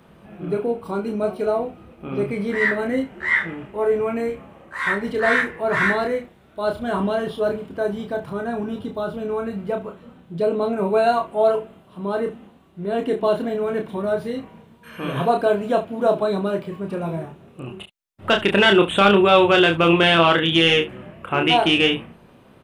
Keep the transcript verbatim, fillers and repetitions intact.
देखो खांदी मत चलाओ, लेकिन ये नहीं माने और इन्होंने खांदी चलाई। और हमारे पास में हमारे स्वर्गीय पिताजी का थाना है, उन्हीं के पास में इन्होंने जब जलमग्न हो गया और हमारे मेयर के पास में इन्होंने फोड़ा से हवा कर दिया, पूरा पानी हमारे खेत में चला गया। का कितना नुकसान हुआ होगा लगभग में और ये खांदी की गई?